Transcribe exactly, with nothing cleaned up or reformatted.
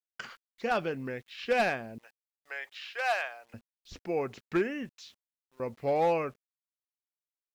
Kevin McShan, McShan, Sports Beat Report.